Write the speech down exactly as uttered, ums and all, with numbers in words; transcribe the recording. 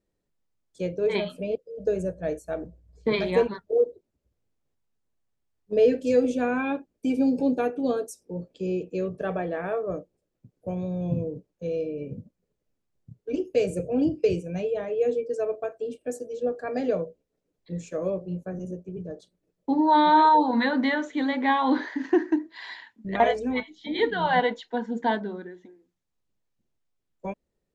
Que é dois na Sei, frente e dois atrás, sabe? sei, Aquele aham. meio que eu já tive um contato antes, porque eu trabalhava com é, limpeza, com limpeza, né? E aí a gente usava patins para se deslocar melhor no shopping, fazer as atividades. Uau, meu Deus, que legal! Era Mas não é divertido ou era tipo assustador, assim?